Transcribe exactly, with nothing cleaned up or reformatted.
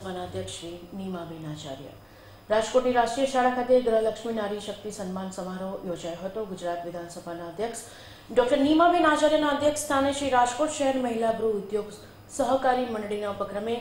અધ્યક્ષ શ્રી નીમાબેન આચાર્ય રાજકોટની રાષ્ટ્રીય શાળા ખાતે ગૃહલક્ષ્મી નારી શક્તિ સન્માન સમારોહ યોજાયો હતો। ગુજરાત વિધાનસભાના અધ્યક્ષ ડોક્ટર નીમાબેન આચાર્યના અધ્યક્ષ સ્થાને શ્રી રાજકોટ શહેર મહિલા ગૃહ ઉદ્યોગ સહકારી મંડળીના ઉપક્રમે